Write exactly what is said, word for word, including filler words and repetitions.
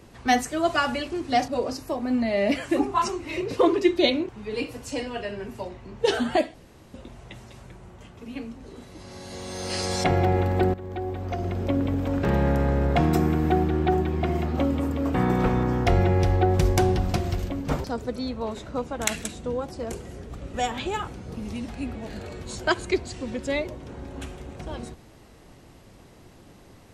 Man skriver bare hvilken plads på, og så får man, øh, får bare nogle penge. får man de penge. Vi vil ikke fortælle, hvordan man får dem. Nej. Det er hemmeligt. Så fordi vores kufferter er for store til at være her i det lille pink rum, så skal vi sgu betale. Så er det